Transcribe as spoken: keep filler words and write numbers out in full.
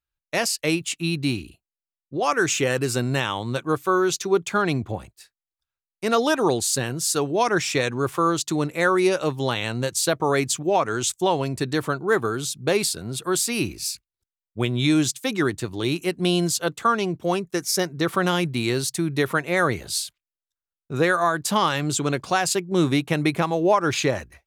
S H E D. Watershed is a noun that refers to a turning point. In a literal sense, a watershed refers to an area of land that separates waters flowing to different rivers, basins, or seas. When used figuratively, it means a turning point that sent different ideas to different areas. There are times when a classic movie can become a watershed.